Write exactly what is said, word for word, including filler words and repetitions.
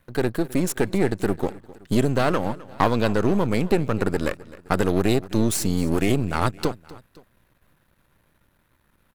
Fees கட்டி எடுத்திருக்கோம். இருந்தாலும் அவங்க அந்த ரூமை மெயின்டைன் பண்றது இல்ல. அதுல ஒரே தூசி, ஒரே நாத்தம்.